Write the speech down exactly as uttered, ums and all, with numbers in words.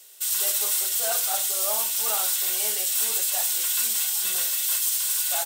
Des professeurs passeront pour enseigner les cours de catéchisme.